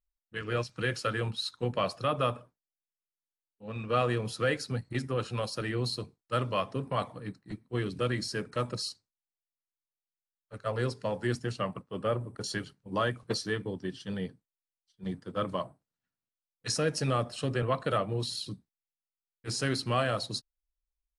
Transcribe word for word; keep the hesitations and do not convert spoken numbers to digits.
Bija liels prieks ar jums kopā strādāt un vēl jums veiksmi, izdošanos arī jūsu darbā turpmāk, ko jūs darīsiet katrs. Tā kā liels paldies tiešām par to darbu, kas ir laiku, kas ir ieguldīts šī, šī darbā. Es aicinātu šodien vakarā mūsu pie sevis mājās uz